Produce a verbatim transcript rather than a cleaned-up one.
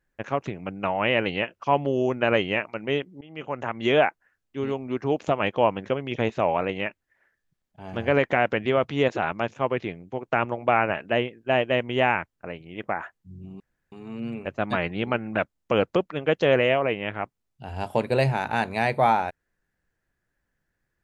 เข้าถึงมันน้อยอะไรเงี้ยข้อมูลอะไรเงี้ยมันไม่ไม่มีคนทำเยอะยูทง YouTube สมัยก่อนมันก็ไม่มีใครสอนอะไรเงี้ยมันก็เลยกลายเป็นที่ว่าพี่สามารถเข้าไปถึงพวกตามโรงพยาบาลอ่ะได้ได้ได้ไม่ยากอะไรอย่างนี้ดีป่ะแต่สมัยนี้มันแบบเปิดปุ๊บนึงก็เจอแล้วอะไรเงี้ยครับอ่าคนก็เลยหาอ่านง่ายกว่า